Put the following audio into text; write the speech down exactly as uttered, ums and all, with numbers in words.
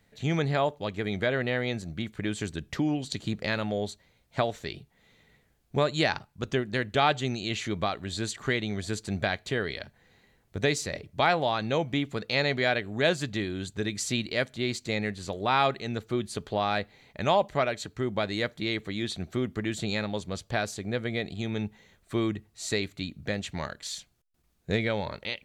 human health while giving veterinarians and beef producers the tools to keep animals healthy. Well, yeah, but they're they're dodging the issue about resist creating resistant bacteria. But they say, by law, no beef with antibiotic residues that exceed F D A standards is allowed in the food supply, and all products approved by the F D A for use in food-producing animals must pass significant human food safety benchmarks. They go on.